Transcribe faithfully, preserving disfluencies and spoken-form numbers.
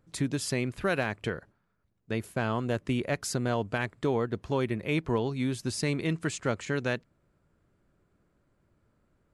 to the same threat actor. They found that the X M L backdoor deployed in April used the same infrastructure that